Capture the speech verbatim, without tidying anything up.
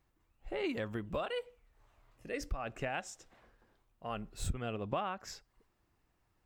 Hey everybody! Today's podcast on Swim Out of the Box